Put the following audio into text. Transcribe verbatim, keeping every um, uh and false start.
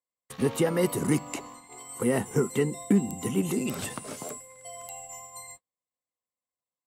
Løsnet jeg med et rykk, for jeg hørte en underlig lyd.